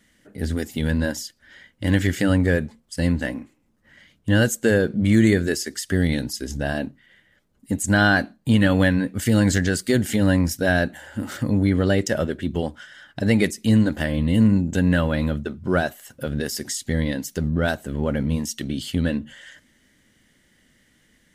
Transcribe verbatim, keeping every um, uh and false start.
is with you in this. And if you're feeling good, same thing. You know, that's the beauty of this experience, is that it's not, you know, when feelings are just good feelings that we relate to other people. I think it's in the pain, in the knowing of the breadth of this experience, the breadth of what it means to be human,